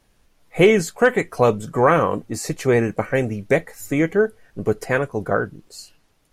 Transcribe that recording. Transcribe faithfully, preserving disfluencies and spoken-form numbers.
Hayes Cricket Club's ground is situated behind the Beck Theatre and Botanical Gardens.